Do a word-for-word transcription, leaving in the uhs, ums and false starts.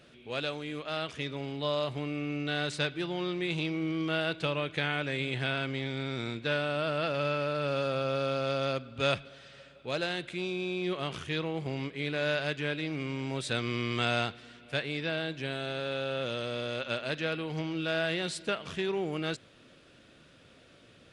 ولو يؤاخذ الله الناس بظلمهم ما ترك عليها من دابة ولكن يؤخرهم إلى أجل مسمى فإذا جاء أجلهم لا يستأخرون